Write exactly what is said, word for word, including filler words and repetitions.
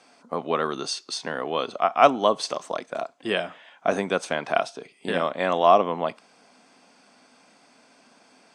of whatever this scenario was. I, I love stuff like that. Yeah. I think that's fantastic. You yeah. know, and a lot of them, like,